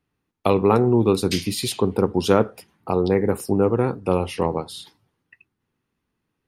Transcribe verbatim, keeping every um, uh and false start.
El blanc nu dels edificis contraposat al negre fúnebre de les robes.